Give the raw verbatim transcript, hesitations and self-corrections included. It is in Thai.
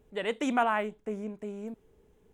อยากได้ธีมอะไรธีมธีม